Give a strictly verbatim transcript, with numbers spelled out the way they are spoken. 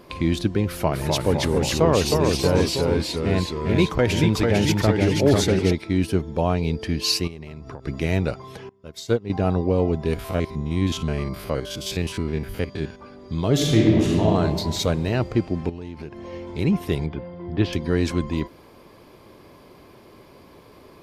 accused of being financed by George Soros. And any questions against Trump also get accused of buying into C N N propaganda. They've certainly done well with their fake news meme, folks. It seems to have infected most people's minds, and so now people believe that anything that disagrees with the